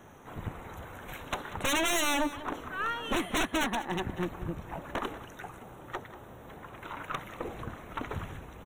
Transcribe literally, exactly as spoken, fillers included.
Turn around. I'm trying.